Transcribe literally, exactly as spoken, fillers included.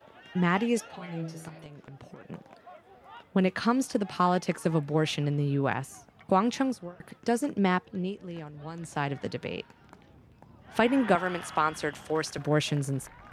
Maddie is pointing to something important. When it comes to the politics of abortion in the U S, Guangcheng's work doesn't map neatly on one side of the debate. Fighting government-sponsored forced abortions in